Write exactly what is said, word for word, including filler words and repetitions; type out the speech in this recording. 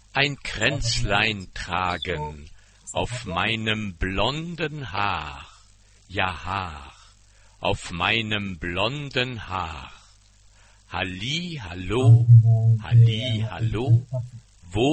ein Kränzlein tragen auf meinem blonden Haar, ja Haar, auf meinem blonden Haar. Halli, hallo, halli, hallo,